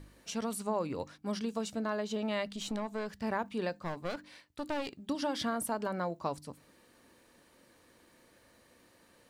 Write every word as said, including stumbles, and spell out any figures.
rozwoju, możliwość wynalezienia jakichś nowych terapii lekowych, tutaj duża szansa dla naukowców.